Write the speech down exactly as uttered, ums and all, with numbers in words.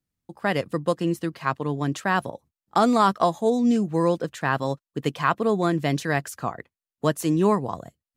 credit for bookings through Capital One Travel. Unlock a whole new world of travel with the Capital One Venture X card. What's in your wallet?